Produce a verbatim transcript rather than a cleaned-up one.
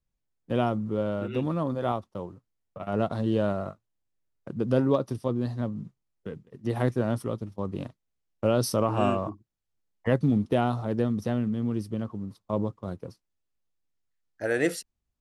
نلعب آه، مم. دومنا ونلعب طاولة. فلا هي ده, ده الوقت الفاضي اللي احنا ب... ب- دي الحاجات اللي بنعملها في الوقت الفاضي يعني. فلا الصراحة مم. حاجات ممتعة، هي دايما بتعمل ميموريز بينك وبين صحابك وهكذا. انا نفسي